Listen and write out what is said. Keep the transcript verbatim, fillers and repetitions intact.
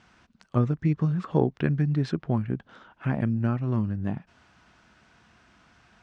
Other people have hoped and been disappointed. I am not alone in that.